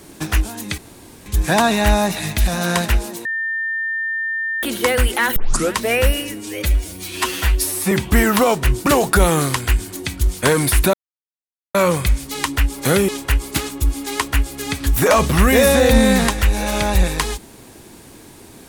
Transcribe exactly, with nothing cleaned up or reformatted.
Ay, ay, ay. Jerry Afro, baby. C P Rob Blokan. M-Style. Hey. The Uprising. Yeah.